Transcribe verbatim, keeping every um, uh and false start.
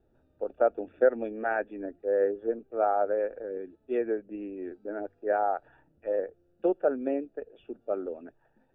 portato un fermo immagine che è esemplare, eh, il piede di Benatia è totalmente sul pallone.